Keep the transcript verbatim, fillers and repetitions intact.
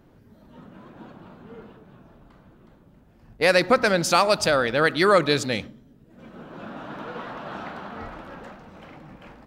Yeah, they put them in solitary. They're at Euro Disney.